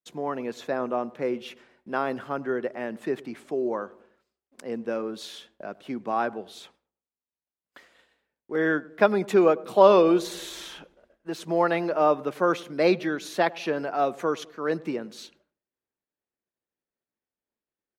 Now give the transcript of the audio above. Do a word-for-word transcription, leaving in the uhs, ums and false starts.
this morning is found on page nine hundred fifty-four in those uh, Pew Bibles. We're coming to a close this morning of the first major section of First Corinthians.